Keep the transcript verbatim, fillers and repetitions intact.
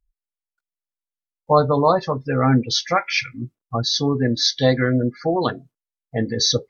By the light of their own destruction, I saw them staggering and falling, and their support